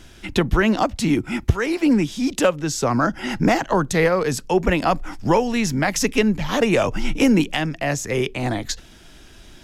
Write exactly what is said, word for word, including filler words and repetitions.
to bring up to you. Braving the heat of the summer, Matt Orteo is opening up Rolly's Mexican Patio in the M S A Annex.